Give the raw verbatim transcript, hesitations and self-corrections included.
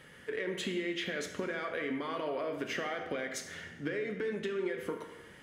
M T H has put out a model of the triplex. They've been doing it for